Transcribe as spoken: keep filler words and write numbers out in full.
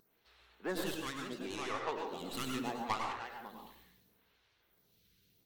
This is going to be your host on Sunday Night Podcast.